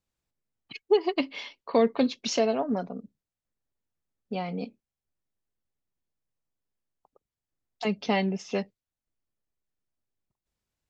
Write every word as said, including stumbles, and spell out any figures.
Korkunç bir şeyler olmadı mı? Yani e, kendisi.